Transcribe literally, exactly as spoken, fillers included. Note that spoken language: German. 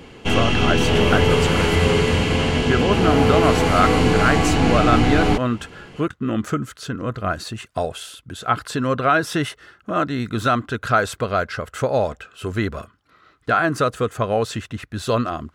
Wir wurden am Donnerstag um dreizehn Uhr alarmiert und rückten um fünfzehn Uhr dreißig aus. Bis achtzehn Uhr dreißig war die gesamte Kreisbereitschaft vor Ort, so Weber. Der Einsatz wird voraussichtlich bis Sonnabend